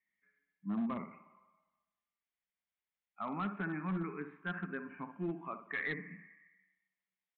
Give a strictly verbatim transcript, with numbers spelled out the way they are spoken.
من بره، أو مثلا يقول له استخدم حقوقك كابن،